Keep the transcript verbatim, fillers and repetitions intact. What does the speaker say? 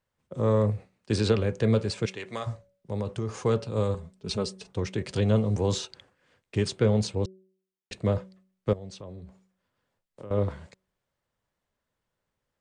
Äh, das ist ein Leitthema, das versteht man, wenn man durchfährt. Äh, das heißt, da steckt drinnen, um was geht es bei uns, was möchte man bei uns am äh,